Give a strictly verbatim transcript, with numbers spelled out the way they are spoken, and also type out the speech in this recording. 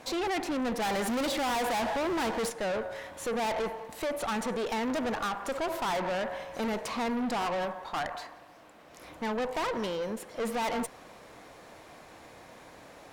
she and her team have done is miniaturize that whole microscope so that it fits onto the end of an optical fiber in a ten dollar part. Now what that means is that in